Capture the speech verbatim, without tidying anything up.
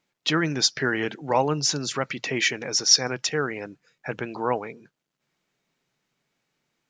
During this period, Rawlinson's reputation as a sanitarian had been growing.